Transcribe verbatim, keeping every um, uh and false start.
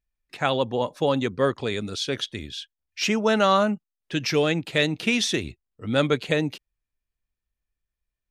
California, Berkeley in the sixties. She went on to join Ken Kesey. Remember Ken